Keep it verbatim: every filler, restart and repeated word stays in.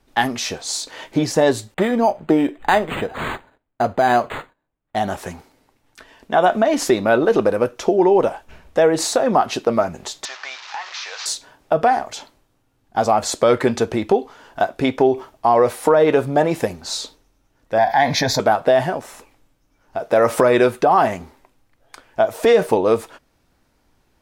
anxious. He says, do not be anxious about anything. Now that may seem a little bit of a tall order. There is so much at the moment to be anxious about. As I've spoken to people, uh, people are afraid of many things. They're anxious about their health. Uh, they're afraid of dying. Uh, fearful of